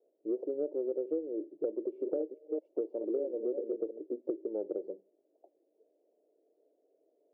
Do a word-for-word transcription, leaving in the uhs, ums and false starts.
Если нет возражений, я буду считать, что Ассамблея намерена поступить таким образом.